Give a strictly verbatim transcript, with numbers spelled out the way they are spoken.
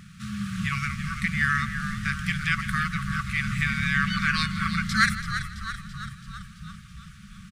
you know, that'll work in Europe, that get a debit card that'll work in here and there. I'm gonna try to, try to, try to